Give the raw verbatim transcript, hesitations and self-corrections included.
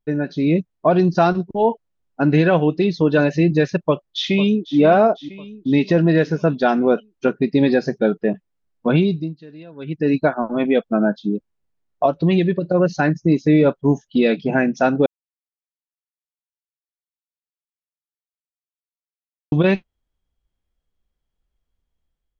लेना चाहिए और इंसान को अंधेरा होते ही सो जाना चाहिए, जैसे पक्षी या नेचर में जैसे सब जानवर प्रकृति में जैसे करते हैं। वही दिनचर्या वही तरीका हमें भी अपनाना चाहिए। और तुम्हें ये भी पता होगा साइंस ने इसे भी अप्रूव किया है कि हाँ इंसान को सुबह